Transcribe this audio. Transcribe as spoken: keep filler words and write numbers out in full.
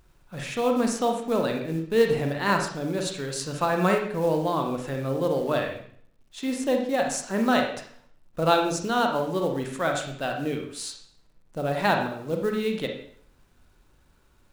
I showed myself willing, and bid him ask my mistress if I might go along with him a little way. She said yes, I might, but I was not a little refreshed with that news, that I had my liberty again.